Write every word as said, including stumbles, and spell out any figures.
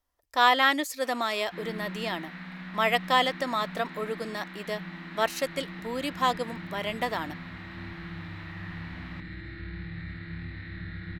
കാലാനുസൃതമായ ഒരു നദിയാണ്, മഴക്കാലത്ത് മാത്രം ഒഴുകുന്ന ഇത് വർഷത്തിൽ ഭൂരിഭാഗവും വരണ്ടതാണ്.